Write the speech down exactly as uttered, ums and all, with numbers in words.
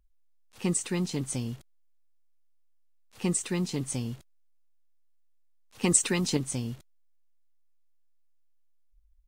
Constringency. Constringency. Constringency.